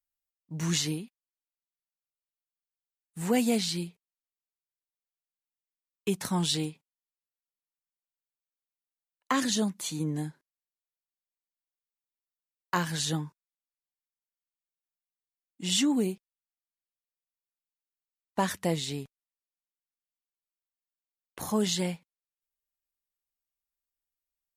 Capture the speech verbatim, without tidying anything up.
bouger, voyager, étranger, Argentine, argent, jouer, partager, projet,